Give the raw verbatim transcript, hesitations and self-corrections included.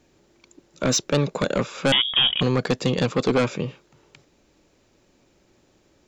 I spent quite a fair on marketing and photography.